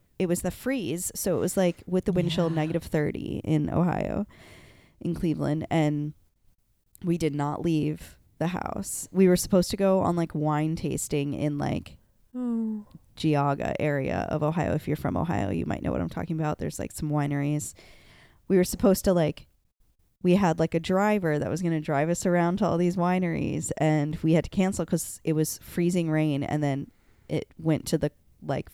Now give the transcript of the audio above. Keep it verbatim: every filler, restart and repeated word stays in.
it was the freeze. So it was like with the wind yeah. chill negative thirty in Ohio, in Cleveland. And we did not leave the house. We were supposed to go on like wine tasting in like oh. Geauga area of Ohio. If you're from Ohio, you might know what I'm talking about. There's like some wineries. We were supposed to like, we had like a driver that was going to drive us around to all these wineries, and we had to cancel because it was freezing rain. And then it went to the like